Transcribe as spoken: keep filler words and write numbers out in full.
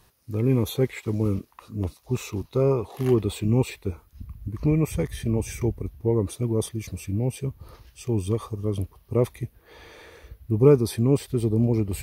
Дали на всеки ще му е на вкус солта, хубаво е да си носите. Обикновено всеки си носи сол, предполагам с него, аз лично си нося сол, захар, разни подправки. Добре е да си носите, за да може да си